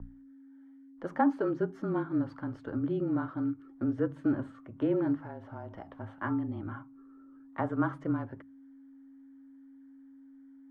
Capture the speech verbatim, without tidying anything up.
Das kannst du im Sitzen machen, das kannst du im Liegen machen. Im Sitzen ist es gegebenenfalls heute etwas angenehmer. Also mach's dir mal bequem.